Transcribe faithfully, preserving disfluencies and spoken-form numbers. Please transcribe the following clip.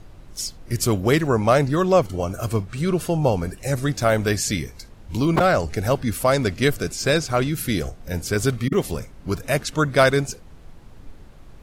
It's a way to remind your loved one of a beautiful moment every time they see it. Blue Nile can help you find the gift that says how you feel and says it beautifully with expert guidance